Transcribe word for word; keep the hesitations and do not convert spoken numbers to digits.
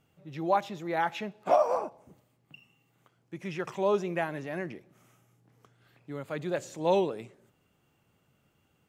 Did you watch his reaction? Because you're closing down his energy. You know, if I do that slowly,